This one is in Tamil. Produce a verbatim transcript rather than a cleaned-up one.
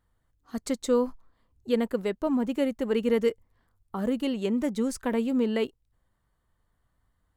அச்சச்சோ, எனக்கு வெப்பம் அதிகரித்து வருகிறது. அருகில் எந்த ஜூஸ் கடையும் இல்லை.